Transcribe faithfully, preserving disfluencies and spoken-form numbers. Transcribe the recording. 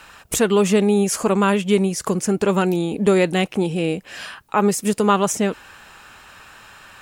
předložený, shromážděný, skoncentrovaný do jedné knihy. A myslím, že to má vlastně